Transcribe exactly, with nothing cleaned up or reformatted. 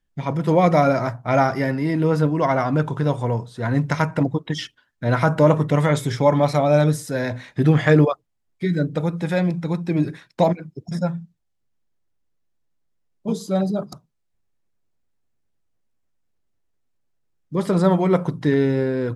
حبيتوا بعض على على يعني ايه اللي هو زي ما بيقولوا على عماكوا كده وخلاص، يعني انت حتى ما كنتش، يعني حتى ولا كنت رافع استشوار مثلا ولا لابس آه، هدوم حلوه كده، انت كنت فاهم، انت كنت ب- طقم المدرسه. بص انا زي بص انا زي ما بقول لك، كنت